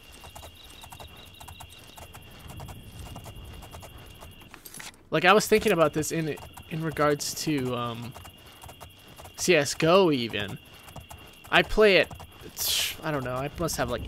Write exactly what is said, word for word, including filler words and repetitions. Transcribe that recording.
Like, I was thinking about this in in regards to um, C S G O even. I play it, I don't know, I must have like